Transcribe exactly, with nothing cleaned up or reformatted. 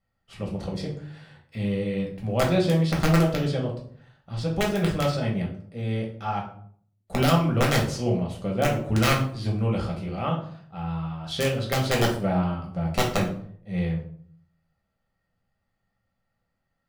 שלוש מאות וחמישים, תמורת זה שהם ישחררו להם את הרישיונות. עכשיו פה זה נכנס העניין. כולם לא נעצרו משהו כזה, אבל כולם זומנו לחקירה. השרש, גם שרף והקפטן,